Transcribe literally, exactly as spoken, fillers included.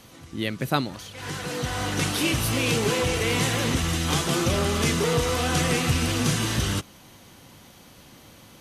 Y empezamos.